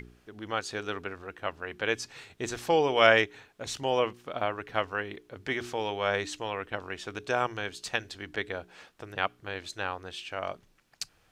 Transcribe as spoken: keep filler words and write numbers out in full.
we might see a little bit of recovery, but it's it's a fall away, a smaller uh, recovery, a bigger fall away, smaller recovery. So the down moves tend to be bigger than the up moves now on this chart.